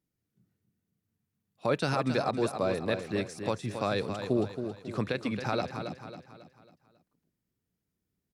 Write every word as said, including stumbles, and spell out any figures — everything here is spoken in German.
Heute haben wir Abos bei Netflix, Spotify und Co., die komplett digital abhängen.